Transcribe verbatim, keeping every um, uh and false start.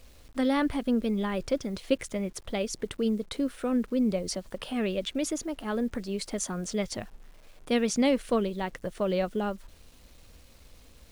The lamp having been lighted and fixed in its place between the two front windows of the carriage, Missus McAllen produced her son's letter. There is no folly like the folly of love.